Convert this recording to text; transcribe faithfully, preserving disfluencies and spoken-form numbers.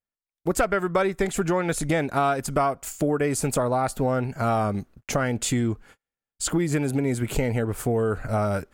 What's up, everybody? Thanks for joining us again. Uh, it's about four days since our last one. Um, trying to squeeze in as many as we can here before uh,